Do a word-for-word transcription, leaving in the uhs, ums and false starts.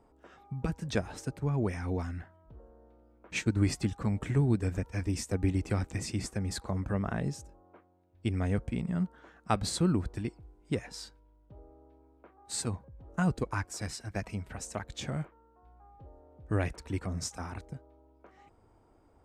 but just to a wear one. Should we still conclude that the stability of the system is compromised? In my opinion, absolutely yes. So, how to access that infrastructure? Right-click on Start.